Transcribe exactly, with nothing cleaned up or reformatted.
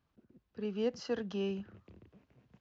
привет сергей